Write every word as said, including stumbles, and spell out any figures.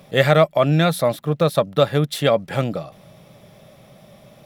ଏହାର ଅନ୍ୟ ସଂସ୍କୃତ ଶବ୍ଦ ହେଉଛି ଅଭ୍ୟଙ୍ଗ ।